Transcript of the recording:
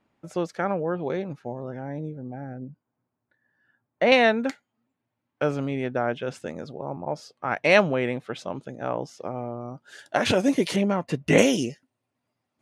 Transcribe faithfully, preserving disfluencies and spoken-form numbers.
So it's kind of worth waiting for. Like, I ain't even mad. And as a Media Digest thing as well, I'm also I am waiting for something else. Uh, actually, I think it came out today.